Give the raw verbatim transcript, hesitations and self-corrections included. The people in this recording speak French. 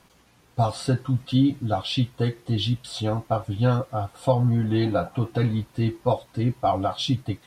Par cet outil, l'architecte égyptien parvient à formuler la totalité portée par l'architecture.